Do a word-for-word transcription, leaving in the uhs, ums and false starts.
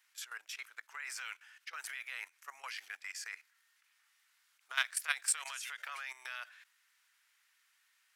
Editor-in-Chief of the Grey Zone, joins me again from Washington, D C Max, thanks so much for coming. Uh,